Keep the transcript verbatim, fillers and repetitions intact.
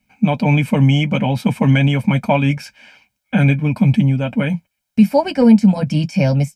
not only for me, but also for many of my colleagues, and it will continue that way. Before we go into more detail, Mister